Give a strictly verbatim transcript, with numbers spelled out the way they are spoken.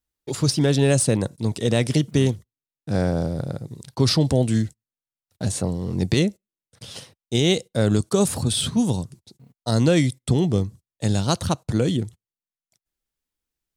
Il faut s'imaginer la scène. Donc, elle a grippé euh, Cochon pendu à son épée et euh, le coffre s'ouvre, un œil tombe, elle rattrape l'œil